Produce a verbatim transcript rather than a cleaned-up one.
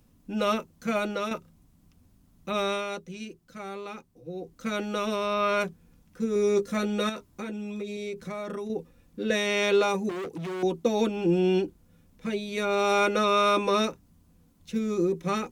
นะคณะอาทิคาละโหคณาคือคณะอันมีคารุแลละหุอยู่ต้นพญานามะชื่อพระ